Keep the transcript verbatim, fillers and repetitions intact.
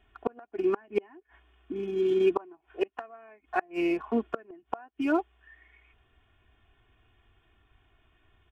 escuela primaria y bueno, estaba eh, justo en el patio.